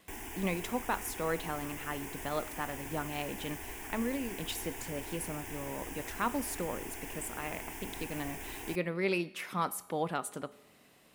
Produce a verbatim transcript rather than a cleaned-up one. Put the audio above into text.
You know, you talk about storytelling and how you developed that at a young age, and I'm really interested to hear some of your, your travel stories because I, I think you're gonna you're gonna really transport us to the